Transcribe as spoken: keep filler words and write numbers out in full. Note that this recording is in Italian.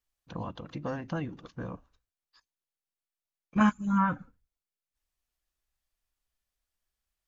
trovato titolarità aiuto, vero? Ma